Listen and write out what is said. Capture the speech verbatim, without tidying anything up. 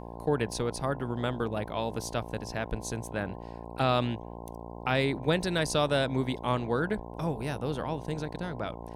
recorded, so it's hard to remember like all the stuff that has happened since then. Um, I went and I saw the movie Onward. Oh yeah, those are all the things I could talk about.